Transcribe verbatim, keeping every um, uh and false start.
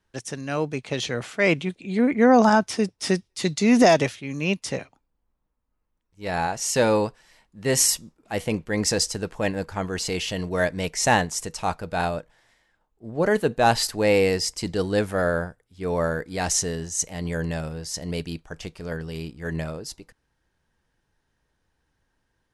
it's a no because you're afraid. You you're you're allowed to to to do that if you need to. Yeah. So this, I think, brings us to the point in the conversation where it makes sense to talk about what are the best ways to deliver your yeses and your nos, and maybe particularly your nos, because